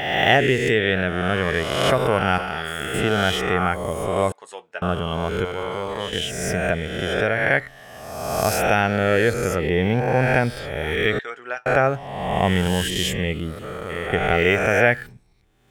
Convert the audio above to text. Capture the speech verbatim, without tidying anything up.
er bé té vé nevű nagyon régi csatornát, filmes témákkal foglalkozott, de nagyon amatőr és szinte még kisgyerekek. Aztán jött ez a gaming content körülettel, amin most is még így éppen létezek.